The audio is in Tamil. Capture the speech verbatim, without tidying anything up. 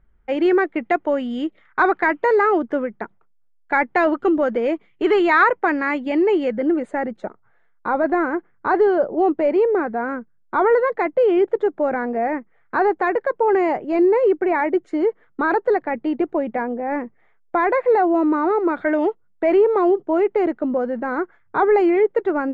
தைரியமா கிட்ட போய் அவ கட்டெல்லாம் ஊத்து விட்டான். கட்டை அவுக்கும் போதே இதை யார் பண்ணா என்ன ஏதுன்னு விசாரிச்சான். அவதான், அது உன் பெரியம்மா தான், அவளைதான் கட்டி இழுத்துட்டு போறாங்க, அதை தடுக்க போன என்ன இப்படி அடிச்சு மரத்துல கட்டிட்டு போயிட்டாங்க. படகுல உன் மாமா மகளும் பெரியம்மாவும் போயிட்டு இருக்கும்போதுதான் அவளை இழுத்துட்டு வந்தாங்க.